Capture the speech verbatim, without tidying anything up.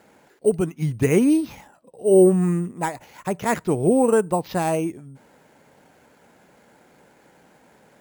op een idee om... Nou ja, hij krijgt te horen dat zij